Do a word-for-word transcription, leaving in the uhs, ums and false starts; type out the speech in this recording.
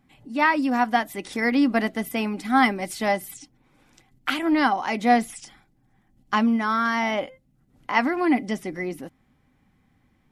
Yeah, you have that security, but at the same time, it's just, I don't know. I just, I'm not, everyone disagrees with